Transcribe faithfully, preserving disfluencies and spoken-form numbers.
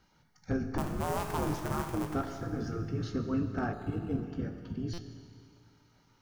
El tornado començarà a comptar-se des del dia següent a aquell en què adquirís